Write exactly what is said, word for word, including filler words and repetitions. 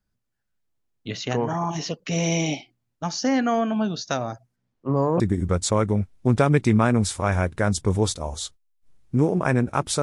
Yo decía, Como, no, ¿eso qué? No sé, no, no me gustaba. no. Überzeugung und damit die Meinungsfreiheit ganz bewusst aus. Nur um einen Absatz